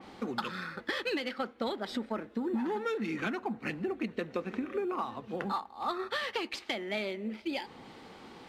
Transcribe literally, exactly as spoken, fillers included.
Segundo. Me dejó toda su fortuna. No me diga, no comprende lo que intento decirle, la amo. Oh, excelencia.